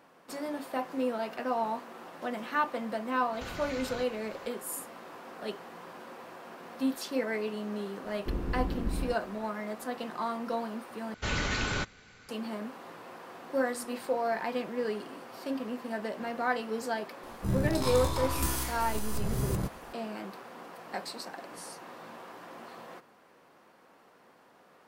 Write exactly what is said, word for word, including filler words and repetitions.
It didn't affect me like at all when it happened, but now like four years later it's like deteriorating me. Like I can feel it more, and it's like an ongoing feeling seeing him. Whereas before I didn't really think anything of it. My body was like, we're gonna deal with this by using food and exercise.